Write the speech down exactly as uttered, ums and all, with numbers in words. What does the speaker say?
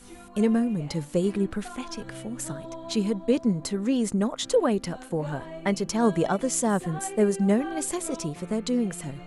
In a moment of vaguely prophetic foresight, she had bidden Therese not to wait up for her, and to tell the other servants there was no necessity for their doing so.